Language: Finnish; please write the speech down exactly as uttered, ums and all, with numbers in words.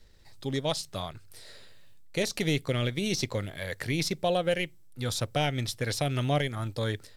tuli vastaan. Keskiviikkona oli viisikon kriisipalaveri, jossa pääministeri Sanna Marin antoi